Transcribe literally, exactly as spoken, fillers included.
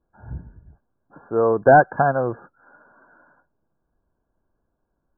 So that kind of